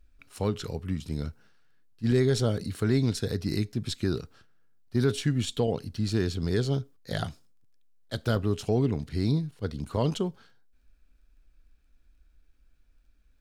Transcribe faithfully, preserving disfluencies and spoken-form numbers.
folks oplysninger. De lægger sig i forlængelse af de ægte beskeder. Det, der typisk står i disse sms'er, er, at der er blevet trukket nogle penge fra din konto,